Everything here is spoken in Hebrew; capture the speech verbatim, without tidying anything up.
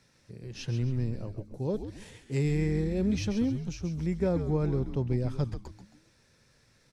שנים ארוכות. הם נשארים פשוט בלי געגוע לאותו ביחד.